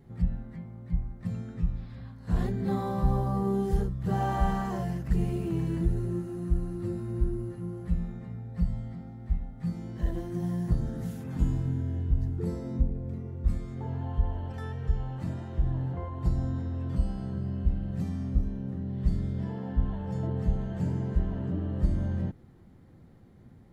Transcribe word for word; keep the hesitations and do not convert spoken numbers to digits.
I know the back of you better than the front.